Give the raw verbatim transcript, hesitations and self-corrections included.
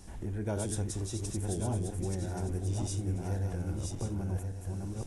in regards to Section sixty-four one, where uh, the G C C had a appointment of